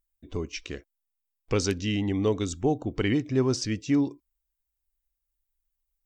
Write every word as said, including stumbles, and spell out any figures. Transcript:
точке. Позади и немного сбоку приветливо светил